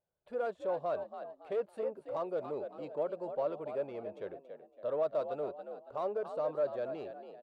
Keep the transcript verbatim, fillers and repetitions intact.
పృథ్వీరాజ్ చౌహాన్ ఖేత్ సింగ్ ఖాంగర్ ను ఈ కోటకు పాలకుడిగా నియమించాడు. తరువాత అతను ఖాంగర్ సామ్రాజ్యాన్ని